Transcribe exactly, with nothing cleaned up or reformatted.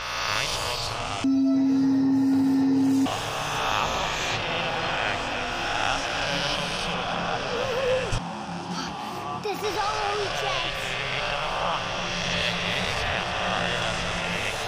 This is our only chance.